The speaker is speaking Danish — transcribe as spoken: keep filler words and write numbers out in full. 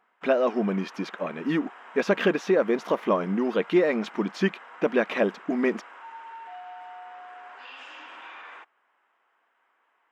pladderhumanistisk og naiv, ja, så kritiserer venstrefløjen nu regeringens politik, der bliver kaldt umenneskelig.